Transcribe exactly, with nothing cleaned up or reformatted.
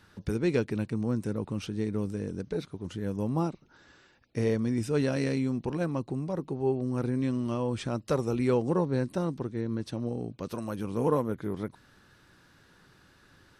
Pedro Veiga, que naquel momento era o conselleiro de, de pesca, o conselleiro do mar, eh, me dice, oye, hai, hai un problema cun barco, vou unha reunión ao xa tarde ali ao Grove e tal, porque me chamou o patrón maior do Grove, que eu recordo.